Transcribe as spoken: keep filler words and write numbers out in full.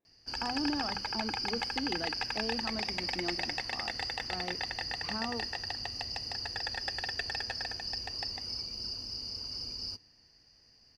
I don't know, like, um, we'll see, like, A, how much is this meal gonna cost, right? How